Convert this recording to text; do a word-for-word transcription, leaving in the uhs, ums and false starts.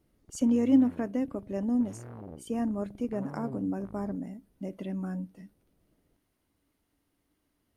Sinjorino Fradeko plenumis sian mortigan agon malvarme, ne tremante.